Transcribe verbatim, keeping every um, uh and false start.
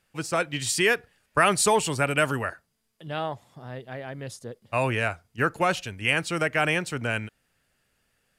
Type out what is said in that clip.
of a sudden, did you see it? Brown Socials had it everywhere. No, I, I, I missed it. Oh, yeah. Your question. The answer that got answered then.